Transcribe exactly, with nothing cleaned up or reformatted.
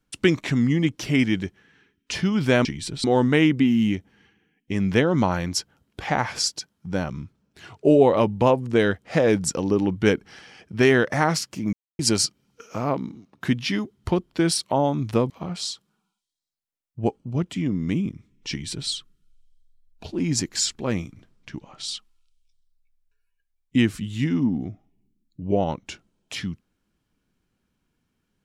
It's been communicated to them, Jesus, or maybe in their minds, past them, or above their heads a little bit. They're asking Jesus, um, could you put this on the bus? What, what do you mean, Jesus? Please explain to us. If you want to